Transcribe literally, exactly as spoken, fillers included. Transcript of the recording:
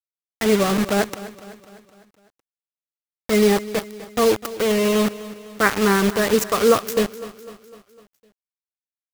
Any one, but then you have the Hulk or Batman, but he's got lots of